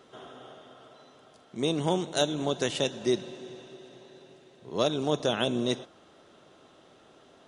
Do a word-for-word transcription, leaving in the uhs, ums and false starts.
منهم المتشدد والمتعنت